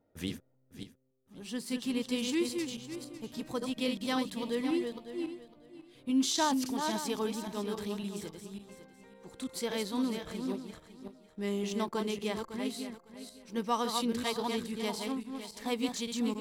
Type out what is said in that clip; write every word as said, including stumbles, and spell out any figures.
Vive, vive. Je sais qu'il était juste et qu'il prodiguait le bien autour de lui. Une chasse contient ses reliques dans notre église. Pour toutes ces raisons, nous le prions. Mais je n'en connais guère plus. Je n'ai pas reçu une très grande éducation. Très vite, j'ai dû m'occuper